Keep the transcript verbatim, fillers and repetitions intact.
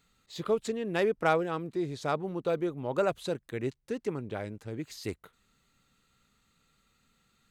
سِکھو ژھٕنہِ نَوِ پرٛاوِمٕتہِ آمٕتہِ حِسابہٕ مُطٲبِق مو٘غل افسر کٔڈِتھ تہٕ تِمن جاین تھٲوِکھ سِکھ ۔